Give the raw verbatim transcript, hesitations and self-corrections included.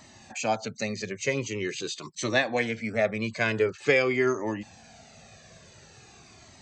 Shots of things that have changed in your system. So that way, if you have any kind of failure or